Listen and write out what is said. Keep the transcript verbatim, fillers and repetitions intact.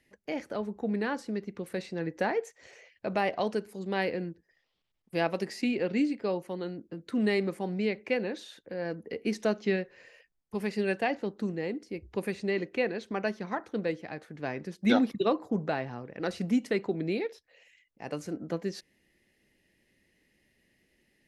echt over een combinatie met die professionaliteit. Waarbij altijd volgens mij een, ja, wat ik zie, een risico van een, een toenemen van meer kennis, uh, is dat je professionaliteit wel toeneemt, je professionele kennis, maar dat je hart er een beetje uit verdwijnt. Dus die ja. moet je er ook goed bij houden. En als je die twee combineert, ja, dat is een, dat is